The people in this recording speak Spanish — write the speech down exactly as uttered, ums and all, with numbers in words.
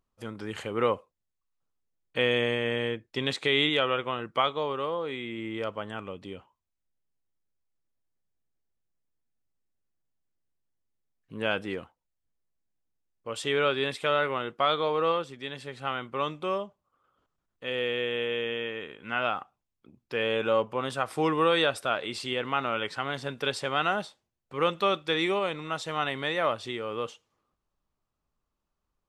Te dije, bro, eh, tienes que ir y hablar con el Paco, bro, y apañarlo, tío. Ya, tío. Pues sí, bro, tienes que hablar con el Paco, bro. Si tienes examen pronto, eh, nada, te lo pones a full, bro, y ya está. Y si, hermano, el examen es en tres semanas, pronto te digo en una semana y media o así, o dos.